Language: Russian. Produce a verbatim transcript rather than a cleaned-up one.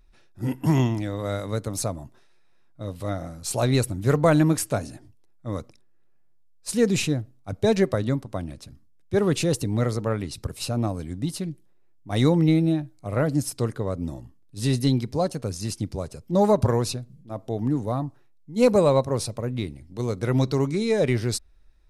в, в этом самом, в словесном, вербальном экстазе. Вот. Следующее. Опять же, пойдем по понятиям. В первой части мы разобрались, профессионал и любитель. Мое мнение, разница только в одном. Здесь деньги платят, а здесь не платят. Но в вопросе, напомню вам, не было вопроса про денег. Была драматургия, режиссура.